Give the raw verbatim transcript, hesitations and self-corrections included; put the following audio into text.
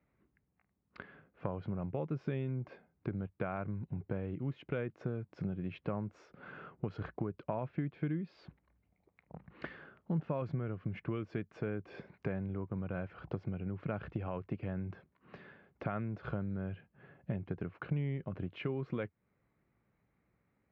Falls wir am Boden sind, tun wir die Arme und Beine ausspreizen zu einer Distanz, die sich gut anfühlt für uns. Und falls wir auf dem Stuhl sitzen, dann schauen wir einfach, dass wir eine aufrechte Haltung haben. Die Hände können wir entweder auf die Knie oder in die Schoß legen.